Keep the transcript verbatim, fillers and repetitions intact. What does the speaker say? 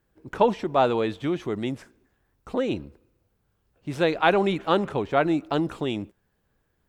And kosher, by the way, is a Jewish word, means clean. He's saying, I don't eat unkosher, I don't eat unclean.